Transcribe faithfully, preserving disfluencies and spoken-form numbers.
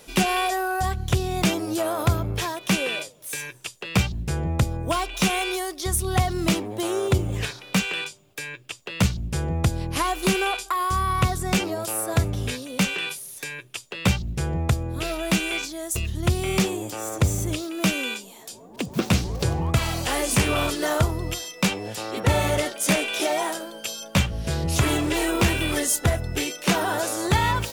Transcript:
Got a rocket in your pocket. Why can't you just let me be? Have you no eyes in your sockets? Or will you just please to see me? As you all know, you better take care. Treat me with respect because love